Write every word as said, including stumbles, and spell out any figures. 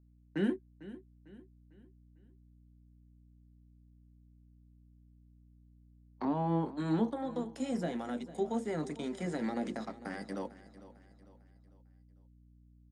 んんああー、うん、もともと経済学び、高校生の時に経済学びたかったんやけど、